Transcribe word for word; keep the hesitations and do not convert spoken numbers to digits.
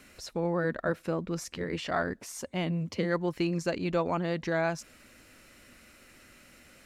forward are filled with scary sharks and terrible things that you don't want to address.